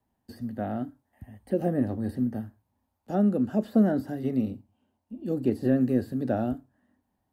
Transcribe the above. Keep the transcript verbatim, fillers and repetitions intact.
있습니다. 첫 화면에 가보겠습니다. 방금 합성한 사진이 여기에 저장되었습니다.